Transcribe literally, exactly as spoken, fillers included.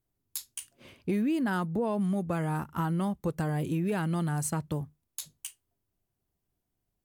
iri na abụọ mụbara anọ pụtara iri anọ na asatọ.